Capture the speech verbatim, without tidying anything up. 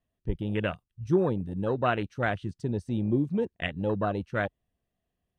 picking it up. Join the Nobody Trashes Tennessee movement at Nobody Trash.